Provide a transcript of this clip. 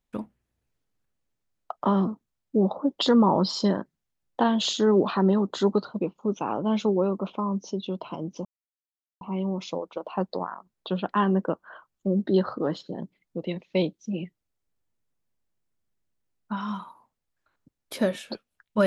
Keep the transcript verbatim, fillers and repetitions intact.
嗯，我会织毛线，但是我还没有织过特别复杂的。但是我有个放弃，就是弹吉他，因为我手指太短了，就是按那个封闭和弦有点费劲。啊，确实。